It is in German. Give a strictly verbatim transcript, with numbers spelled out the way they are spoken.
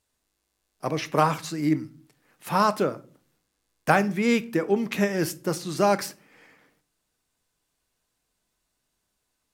aber sprach zu ihm: Vater, dein Weg der Umkehr ist, dass du sagst,